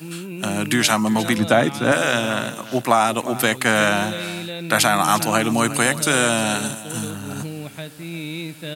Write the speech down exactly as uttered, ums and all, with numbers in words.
Uh, duurzame mobiliteit, hè, uh, opladen, opwekken. Daar zijn een aantal hele mooie projecten uh,